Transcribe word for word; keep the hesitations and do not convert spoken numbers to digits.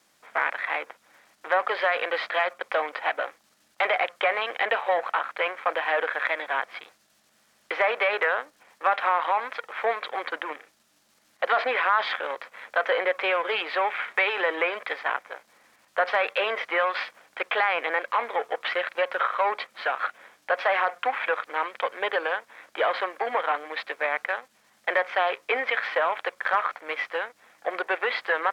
vaardigheid, welke zij in de strijd betoond hebben, en de erkenning en de hoogachting van de huidige generatie. Zij deden wat haar hand vond om te doen. Het was niet haar schuld dat er in de theorie zoveel leemten zaten, dat zij eensdeels te klein en in andere opzicht weer te groot zag, dat zij haar toevlucht nam tot middelen die als een boemerang moesten werken en dat zij in zichzelf de kracht miste om de bewuste